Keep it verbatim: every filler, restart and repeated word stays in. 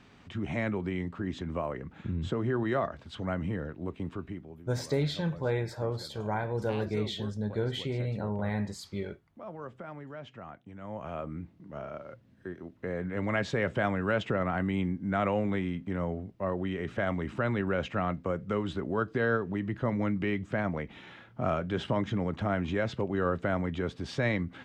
to handle the increase in volume. Mm. So here we are. That's when I'm here, looking for people. To the station plays host to rival delegations negotiating a land dispute. Well, we're a family restaurant, you know, um, uh, and, and when I say a family restaurant, I mean not only, you know, are we a family-friendly restaurant, but those that work there, we become one big family. Uh, dysfunctional at times, yes, but we are a family just the same.